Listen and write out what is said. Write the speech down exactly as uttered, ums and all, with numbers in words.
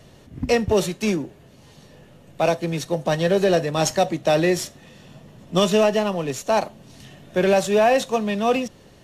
en positivo, para que mis compañeros de las demás capitales no se vayan a molestar. Pero las ciudades con menor